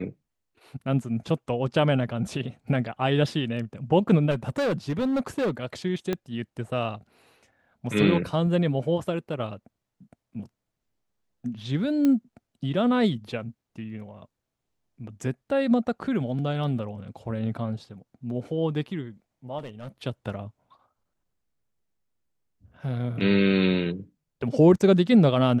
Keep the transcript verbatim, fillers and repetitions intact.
なんつうの、ちょっとお茶目な感じ。なんか愛らしいね、みたいな。僕の、なんか例えば自分の癖を学習してって言ってさ、もうそれを完全に模倣されたら、もう自分いらないじゃんっていうのは、もう絶対また来る問題なんだろうね、これに関しても。模倣できるまでになっちゃったら。へうー。ーん。でも法律ができるのかな、